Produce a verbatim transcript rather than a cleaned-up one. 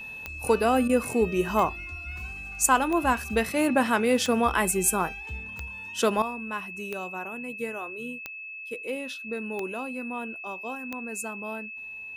خدای خوبی ها. سلام و وقت بخیر به همه شما عزیزان. شما مهدی یاوران گرامی که عشق به مولایمان آقا امام زمان